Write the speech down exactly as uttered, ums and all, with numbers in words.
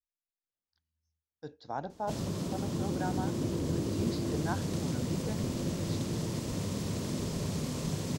It twadde part fan it programma wurdt tiisdeitenacht oer in wike ynsteld.